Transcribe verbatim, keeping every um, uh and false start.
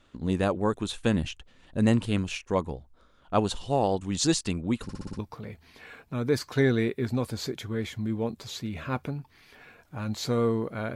That work was finished, and then came a struggle. I was hauled, resisting weakly. Now, this clearly is not a situation we want to see happen, and so uh,